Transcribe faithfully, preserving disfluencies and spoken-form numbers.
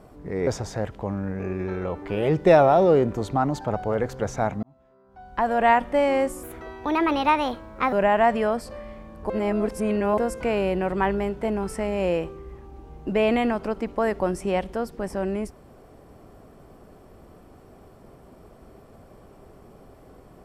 ¿Qué puedes hacer con lo que Él te ha dado en tus manos para poder expresar, ¿no? Adorarte es una manera de adorar a Dios con instrumentos que normalmente no se ven en otro tipo de conciertos, pues son